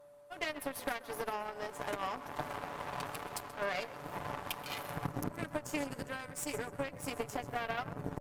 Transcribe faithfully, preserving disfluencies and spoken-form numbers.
No dents or scratches at all on this at all. Alright. I'm going to put you into the driver's seat real quick, see if they check that out.